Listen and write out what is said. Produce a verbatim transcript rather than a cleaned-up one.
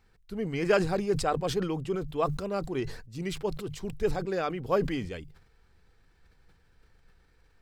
তুমি মেজাজ হারিয়ে চারপাশের লোকজনের তোয়াক্কা না করে জিনিসপত্র ছুঁড়তে থাকলে আমি ভয় পেয়ে যাই।